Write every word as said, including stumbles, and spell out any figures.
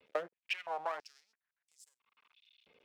General monitoring, he said.